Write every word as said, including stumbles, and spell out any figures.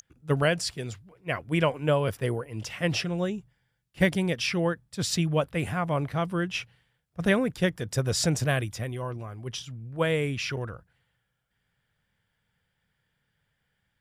the Redskins, now we don't know if they were intentionally kicking it short to see what they have on coverage, but they only kicked it to the Cincinnati ten-yard line, which is way shorter.